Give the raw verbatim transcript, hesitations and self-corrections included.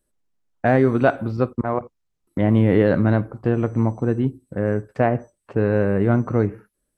ايوه، لا بالظبط، ما هو يعني، ما انا كنت قايل لك المقولة دي آه، بتاعت آه، يوهان كرويف.